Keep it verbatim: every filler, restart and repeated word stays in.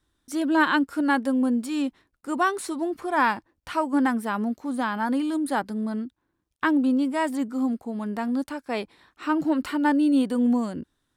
जेब्ला आं खोनादोंमोन दि गोबां सुबुंफोरा थाव गोनां जामुंखौ जानानै लोमजादोंमोन, आं बेनि गाज्रि गोहोमखौ मोनदांनो थाखाय हां हमथानानै नेदोंमोन।